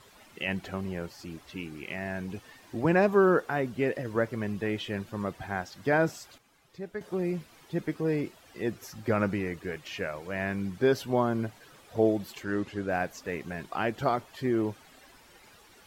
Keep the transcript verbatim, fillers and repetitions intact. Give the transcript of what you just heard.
Antonio C T. And whenever I get a recommendation from a past guest, typically, typically it's gonna be a good show. And this one holds true to that statement. I talked to